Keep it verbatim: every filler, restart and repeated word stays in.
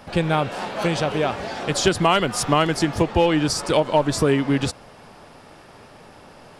Can um, finish up here. It's just moments, moments in football. You just obviously we just.